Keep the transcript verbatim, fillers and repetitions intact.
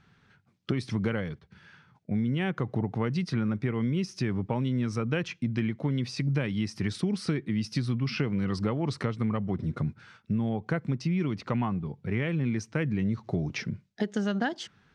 то есть выгорают. У меня, как у руководителя, на первом месте выполнение задач, и далеко не всегда есть ресурсы вести задушевный разговор с каждым работником. Но как мотивировать команду? Реально ли стать для них коучем? Это задача.